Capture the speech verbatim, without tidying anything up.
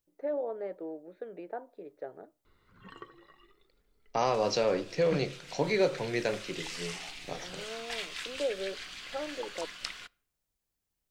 이태원에도 무슨 리단길 있잖아? 아, 맞아. 이태원이, 거기가 경리단 길이지. 맞아. 아, 근데 왜 사람들이 다